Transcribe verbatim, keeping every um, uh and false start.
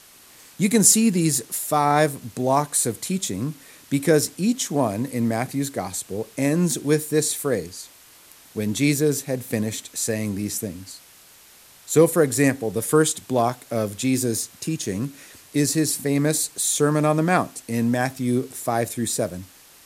You can see these five blocks of teaching because each one in Matthew's gospel ends with this phrase, when Jesus had finished saying these things. So, for example, the first block of Jesus' teaching is his famous Sermon on the Mount in Matthew five through seven.